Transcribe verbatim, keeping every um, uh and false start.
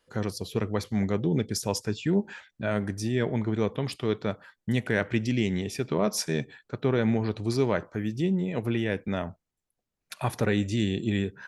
кажется, в сорок восьмом году написал статью, где он говорил о том, что это некое определение ситуации, которое может вызывать поведение, влиять на автора идеи или